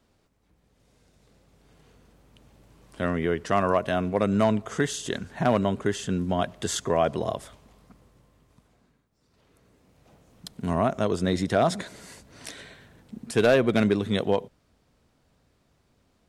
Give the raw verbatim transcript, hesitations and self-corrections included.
So you're trying to write down what a non-Christian, how a non-Christian might describe love. All right, that was an easy task. Today we're going to be looking at what